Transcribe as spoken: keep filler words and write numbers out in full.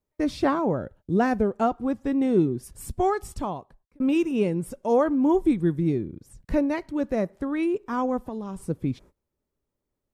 the shower, lather up with the news, sports talk, comedians, or movie reviews. Connect with that three-hour philosophy